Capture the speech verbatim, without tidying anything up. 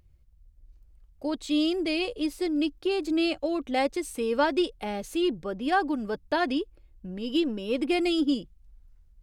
कोचीन दे इस निक्के जनेहे होटलै च सेवा दी ऐसी बधिया गुणवत्ता दी मिगी मेद गै नेईं ही!